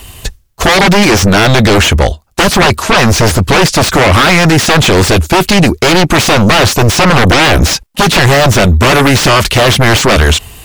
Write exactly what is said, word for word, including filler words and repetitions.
Quality is non-negotiable. That's why Quince is the place to score high-end essentials at fifty to eighty percent less than similar brands. Get your hands on buttery soft cashmere sweaters,